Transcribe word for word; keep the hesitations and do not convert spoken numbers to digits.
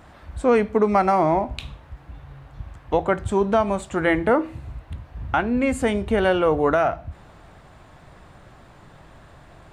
so ఇప్పుడు మనం ఒకటి చూద్దాము స్టూడెంట్, అన్ని సంఖ్యలలో కూడా